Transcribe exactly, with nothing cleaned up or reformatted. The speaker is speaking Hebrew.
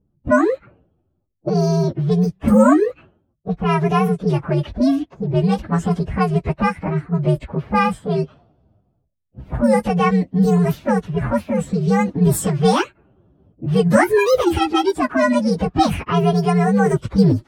ונתרום את העבודה הזאת לקולקטיב, כי באמת כמו שאת התחלת ופתחת, אנחנו בתקופה של זכויות אדם נרמסות וחוסר שוויון משווע, ובו זמנית אני חייבת להגיד שהכל עומד להתהפך, אז אני גם מאוד מאוד אופטימית.